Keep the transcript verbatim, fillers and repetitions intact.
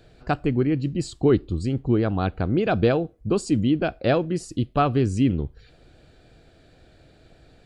Categoria de biscoitos inclui a marca Mirabel, Doce Vida, Elbis e Pavesino.